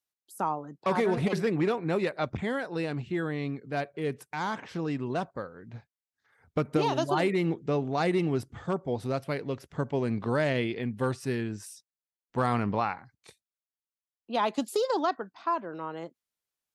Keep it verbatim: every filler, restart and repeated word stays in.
solid pattern. Okay, well, here's the thing. We don't know yet. Apparently, I'm hearing that it's actually leopard, but the yeah, lighting the lighting was purple, so that's why it looks purple and gray and versus brown and black. Yeah, I could see the leopard pattern on it.